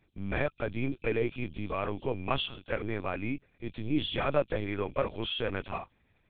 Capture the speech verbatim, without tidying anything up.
میں قدیم قلعے کی دیواروں کو مسخ کرنے والی اتنی زیادہ تحریروں پر غصے میں تھا